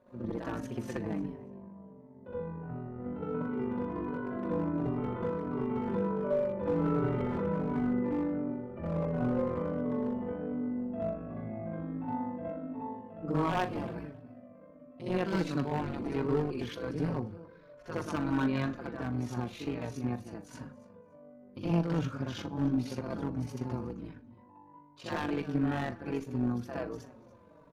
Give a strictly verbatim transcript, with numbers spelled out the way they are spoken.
британские цыгане. Глава первая. Я точно помню, где был и что делал в тот самый момент, когда мне сообщили о смерти отца. Я тоже хорошо помню все подробности того дня. Чарли Киннайр пристально уставился